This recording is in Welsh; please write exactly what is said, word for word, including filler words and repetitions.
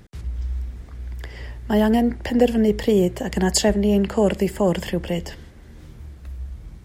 Mae angen penderfynu pryd ac yna trefnu ein cwrdd i ffwrdd rhywbryd.